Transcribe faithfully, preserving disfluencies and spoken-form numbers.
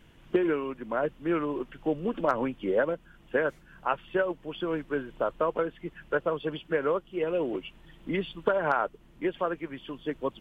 melhorou demais, melhorou, ficou muito mais ruim que era, certo? A Cel, por ser uma empresa estatal, parece que prestava um serviço melhor que ela hoje. Isso não está errado. Eles falam que investiu não sei quantos